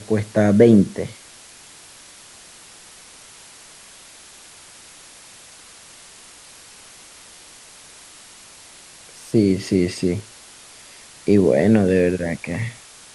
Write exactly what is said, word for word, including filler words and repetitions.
Respuesta veinte. Sí, sí, sí. Y bueno, de verdad que